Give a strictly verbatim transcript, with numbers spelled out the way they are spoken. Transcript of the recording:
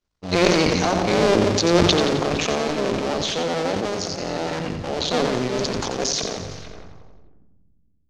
They help you to, to control your blood sugar levels and also reduce the cholesterol.